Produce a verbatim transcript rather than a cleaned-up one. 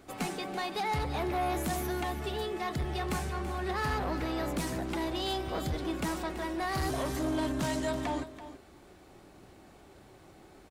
Ketmaydi endi esa surating, dardimga marham bo'lar. Oldin yozgan xatlaring hozirgidan farqlanar. Orzular qayda qoldi?